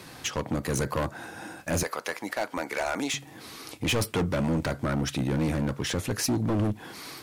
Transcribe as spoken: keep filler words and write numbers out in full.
és hatnak ezek a, ezek a technikák, meg rám is, és azt többen mondták már most így a néhány napos reflexiókban, hogy